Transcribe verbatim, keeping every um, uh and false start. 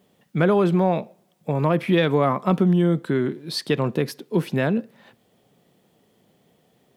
Malheureusement, on aurait pu avoir un peu mieux que ce qu'il y a dans le texte au final.